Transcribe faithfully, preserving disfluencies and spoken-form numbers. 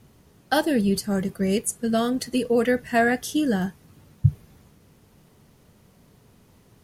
Other eutardigrades belong to the order Parachila.